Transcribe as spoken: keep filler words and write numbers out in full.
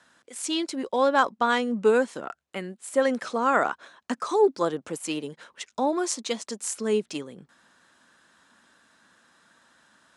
It seemed to be all about buying Bertha and selling Clara, a cold-blooded proceeding which almost suggested slave dealing.